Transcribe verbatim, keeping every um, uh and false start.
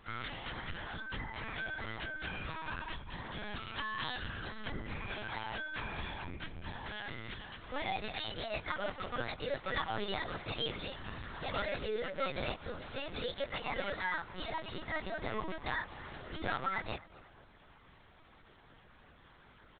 Bueno, estamos comprometidos con la familia sostenible. Hemos recibido el derecho Sentry que Peñalosa y la administración de Bogotá y lo vamos a hacer.